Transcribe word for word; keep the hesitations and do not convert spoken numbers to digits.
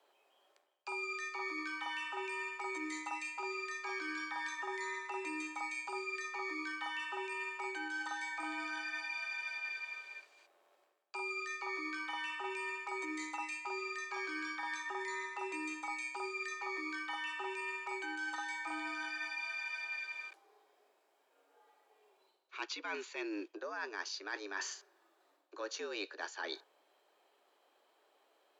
はちばん線ドアが閉まります。ご注意ください。